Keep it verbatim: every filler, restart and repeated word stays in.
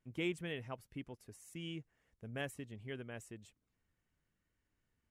engagement. It helps people to see the message and hear the message.